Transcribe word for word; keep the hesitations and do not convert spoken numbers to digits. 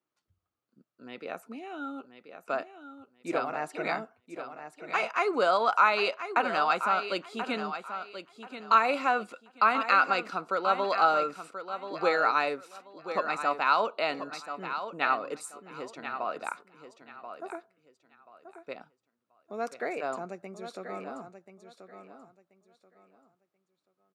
maybe ask me out. Maybe ask but me out. Maybe you don't want to ask him out? You don't want to ask him out? I, I will. I, I, I don't know. I thought like he can, I thought like he can, I have, I'm at my comfort level of where I've put myself out and now it's his turn to volley back. His turn to volley back. Yeah. Well, that's great. Sounds like things are still going well. Sounds like things are still going well.